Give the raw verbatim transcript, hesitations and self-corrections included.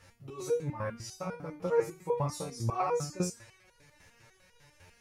dos animais, tá? Ela traz informações básicas